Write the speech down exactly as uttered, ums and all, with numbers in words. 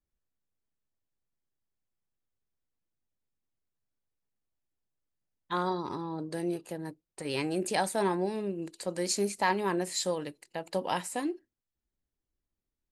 اه اه الدنيا كانت، يعني انتي اصلا عموما ما بتفضليش ان انتي تتعاملي مع الناس في شغلك، لابتوب احسن؟